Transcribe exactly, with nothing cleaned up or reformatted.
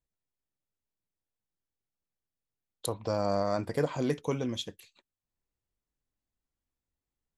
طب ده انت كده حليت كل المشاكل.